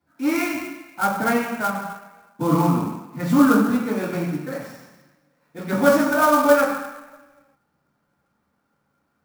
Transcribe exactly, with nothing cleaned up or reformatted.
y a treinta por uno. Jesús lo explica en el veintitrés. El que fue sembrado en buena